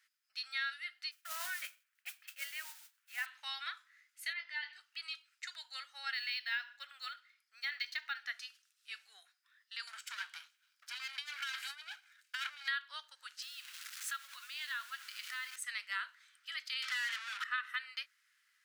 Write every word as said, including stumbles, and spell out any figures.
ndi ñaawirdi ɗownde etti e lewru yakkooma Sénégal yuɓɓini cuɓugol hoore leyɗa gongol ñande capantati e goo lewru colde jele nden ha joni arminat o koko jiiɓi sabu ko meeɗa wadde e taarih Sénégal ila ceytare mum ha hande